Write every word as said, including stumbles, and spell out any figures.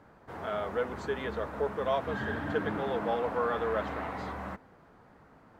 Uh, Redwood City is our corporate office and typical of all of our other restaurants.